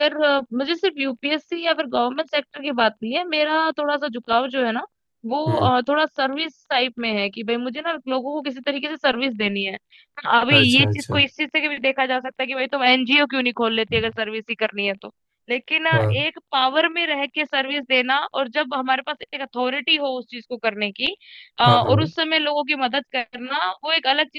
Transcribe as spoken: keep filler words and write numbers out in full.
फिर अ, मुझे सिर्फ यूपीएससी या फिर गवर्नमेंट सेक्टर की बात नहीं है, मेरा थोड़ा सा झुकाव जो है ना वो हम्म। अ, थोड़ा सर्विस टाइप में है कि भाई मुझे ना लोगों को किसी तरीके से सर्विस देनी है। अभी ये अच्छा चीज को अच्छा। इस चीज से भी देखा जा सकता है कि भाई तुम एनजीओ क्यों नहीं खोल लेती अगर सर्विस ही करनी है तो। लेकिन अ, हाँ एक पावर में रह के सर्विस देना, और जब हमारे पास एक अथॉरिटी हो उस चीज को करने की, अ, हाँ और हाँ। उस समय लोगों की मदद करना, वो एक अलग